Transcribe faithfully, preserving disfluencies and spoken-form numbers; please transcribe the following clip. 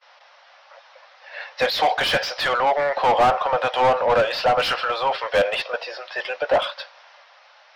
Selbst hochgeschätzte Theologen, Korankommentatoren oder islamische Philosophen werden nicht mit diesem Titel bedacht.